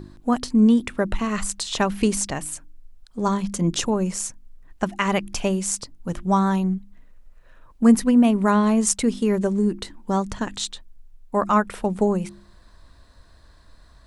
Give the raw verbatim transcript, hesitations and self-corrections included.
What neat repast shall feast us, light and choice, of Attic taste with wine, whence we may rise to hear the lute well touched, or artful voice,